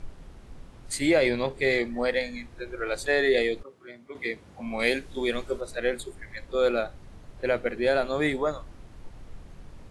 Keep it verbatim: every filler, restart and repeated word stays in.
Sí, hay unos que mueren dentro de la serie y hay otros, por ejemplo, que como él tuvieron que pasar el sufrimiento de la, de la pérdida de la novia y bueno,